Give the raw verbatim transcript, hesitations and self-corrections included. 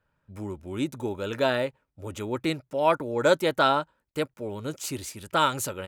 बुळबुळीत गोगलगाय म्हजेवटेन पोट ओडत येता तें पळोवनच शिरशिरता आंग सगळें.